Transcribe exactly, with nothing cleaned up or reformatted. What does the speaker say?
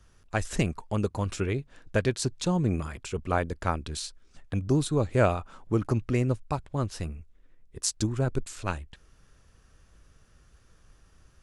"I think, on the contrary, that it's a charming night," replied the Countess, "and those who are here will complain of but one thing. It's too rapid flight."